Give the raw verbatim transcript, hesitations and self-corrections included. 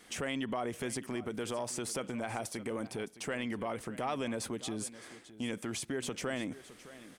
train your body physically, but there's also something that has to go into training your body for godliness, which is, you know, through spiritual training.